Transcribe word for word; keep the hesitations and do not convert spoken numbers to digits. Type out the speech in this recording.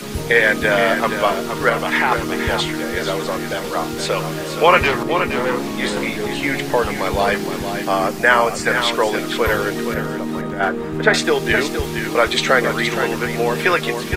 and, uh, and I'm about, uh, I read about half of it yesterday as I was on that route. So wanted to wanted to it used to be a huge part of my life. Uh, now instead of scrolling Twitter and Twitter and stuff like that, which I still do, but I'm just trying to read a little bit more. I feel like it's